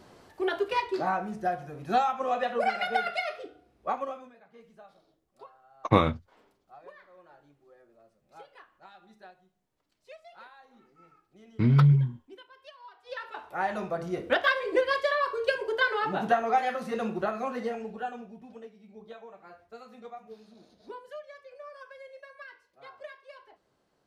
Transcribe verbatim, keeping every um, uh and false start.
Kuna tu keki? Ah, mimi sitaki tu vitu. Sasa hapo niwaambia tu umeka keki. Hapo niwaambia umeka keki sasa. Ah. Ah, wewe unaharibu wewe sasa. Shika. Ah, mimi sitaki. Shika. Ai, nini? Nitapatia wote hapa. Ah, ndio mpatie. Ratani, ninachelewa kuingia mkutano hapa. Mkutano gani hata usiende mkutano? Sasa unajua mkutano mkutupu na kiki yako na sasa singepanga mzuri. Mzuri hata unaona venye nimematch. Ya kula yote.